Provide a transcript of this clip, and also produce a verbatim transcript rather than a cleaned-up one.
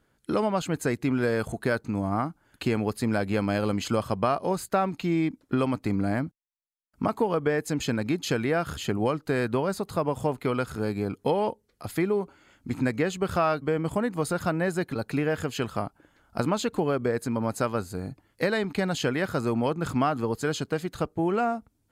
לא ממש מצייתים לחוקי התנועה, כי הם רוצים להגיע מהר למשלוח הבא, או סתם כי לא מתאים להם. מה קורה בעצם שנגיד שליח של וולט דורס אותך ברחוב כהולך רגל, או אפילו מתנגש בך במכונית ועושה לך נזק לכלי רכב שלך? אז מה שקורה בעצם במצב הזה, אלא אם כן השליח הזה הוא מאוד נחמד ורוצה לשתף איתך פעולה,